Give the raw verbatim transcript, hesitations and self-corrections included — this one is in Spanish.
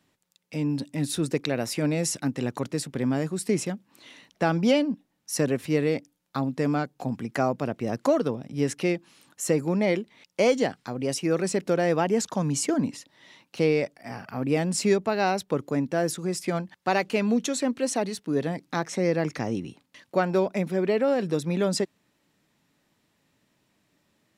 en, en sus declaraciones ante la Corte Suprema de Justicia, también se refiere a un tema complicado para Piedad Córdoba, y es que, según él, ella habría sido receptora de varias comisiones que uh, habrían sido pagadas por cuenta de su gestión para que muchos empresarios pudieran acceder al Cadivi. Cuando en febrero del dos mil once